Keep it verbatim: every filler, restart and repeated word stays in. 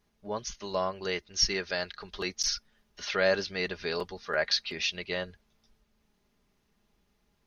Once the long latency event completes, the thread is made available for execution again.